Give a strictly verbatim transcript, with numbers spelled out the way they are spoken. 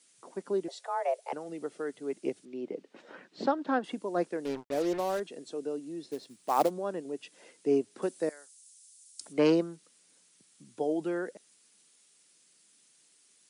quickly discard it and only refer to it if needed. Sometimes people like their name very large, and so they'll use this bottom one in which they put their name bolder